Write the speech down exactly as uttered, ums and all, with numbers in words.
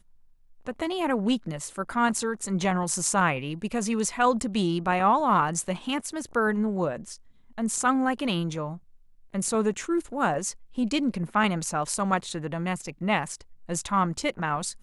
But then he had a weakness for concerts and general society because he was held to be, by all odds, the handsomest bird in the woods, and sung like an angel. And so the truth was, he didn't confine himself so much to the domestic nest as Tom Titmouse,